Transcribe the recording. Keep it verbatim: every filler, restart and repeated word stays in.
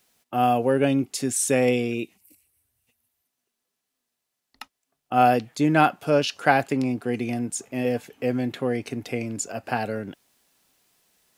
uh, we're going to say uh, do not push crafting ingredients if inventory contains a pattern.